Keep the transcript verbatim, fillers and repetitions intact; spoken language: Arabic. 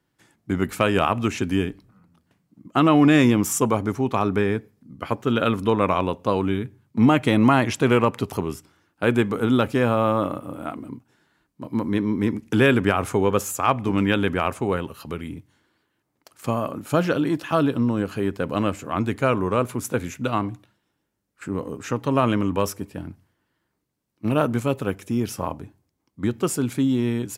ببكفية عبدو الشديق. أنا ونايم الصبح بفوت على البيت بحط لي ألف دولار على الطاولة، ما كان معي اشتري ربطة خبز. هيدي بقول لك إياها قليل بيعرفوها، بس عبدو من يلي بيعرفوها الأخبارية. ففجأة لقيت حالي إنه يا خيي طيب أنا عندي كارلو رالف وستافي، شو بدي أعمل؟ شو شو طلع لي من الباسكت يعني؟ مرقت بفترة كتير صعبة. بيتصل فيي